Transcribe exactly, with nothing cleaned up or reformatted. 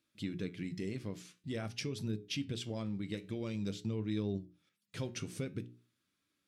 you would agree, Dave, of, yeah, I've chosen the cheapest one, we get going, there's no real cultural fit, but